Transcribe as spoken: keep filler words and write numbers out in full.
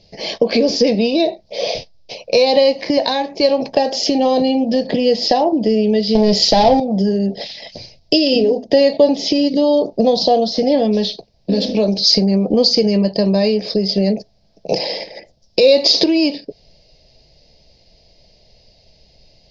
O que eu sabia era que arte era um bocado sinónimo de criação, de imaginação, de... e o que tem acontecido, não só no cinema, mas, mas pronto, no cinema, no cinema também, infelizmente, é destruir.